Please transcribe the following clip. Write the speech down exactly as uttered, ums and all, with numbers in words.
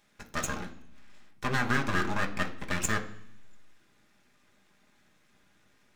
Tämä on valtava urakka, joten se